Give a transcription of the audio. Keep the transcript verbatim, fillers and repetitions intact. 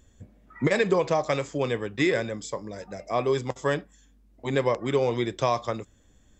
Me and him don't talk on the phone every day and them something like that. Although he's my friend, we never, we don't really talk on the